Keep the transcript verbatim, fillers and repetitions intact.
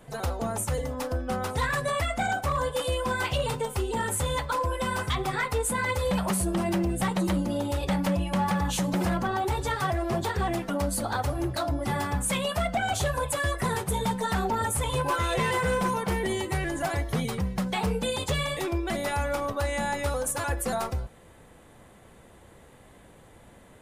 dawa sai murna. Gagaratar kogewa iya tafiya sai auna. Alhaji Sani Usman zaki ne dan baiwa. Shugaba na jihar mu jihar Doso abun kauna. Sai mu tashi mu taka talakawa sai murna. Da rigar zaki dan D J in mai yaro ba yayo sata.